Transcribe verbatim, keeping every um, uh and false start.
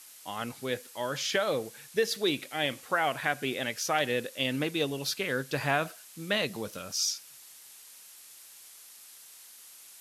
on with our show. This week, I am proud, happy, and excited, and maybe a little scared to have Meg with us.